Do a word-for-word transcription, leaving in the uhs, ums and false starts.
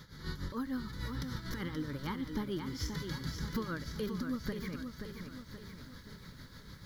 Oro, oro para L'Oréal París, por El Dúo Perfecto.